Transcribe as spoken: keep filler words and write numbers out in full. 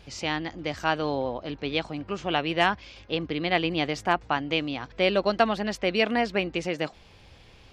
se han dejado el pellejo, incluso la vida, en primera línea de esta pandemia. Te lo contamos en este viernes veintiséis de julio.